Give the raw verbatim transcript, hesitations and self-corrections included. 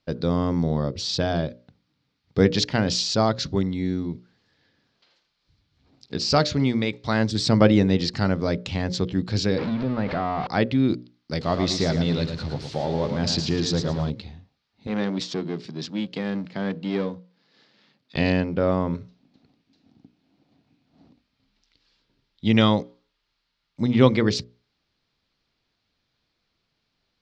at them or upset. But it just kind of sucks when you, it sucks when you make plans with somebody and they just kind of like cancel through. Cause uh, even like, uh, I do, like, obviously, obviously I made like a couple follow up messages. messages. Like, I'm like, hey man, we still good for this weekend kind of deal. And, um, you know, when you don't get respect,